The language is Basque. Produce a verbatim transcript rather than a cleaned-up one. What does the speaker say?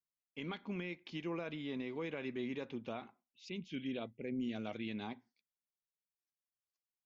Emakume kirolarien egoerari begiratuta, zeintzuk dira premia larrienak?